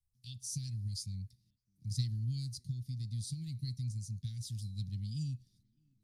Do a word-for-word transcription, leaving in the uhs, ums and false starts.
outside of wrestling. Xavier Woods, Kofi, they do so many great things as ambassadors of the W W E.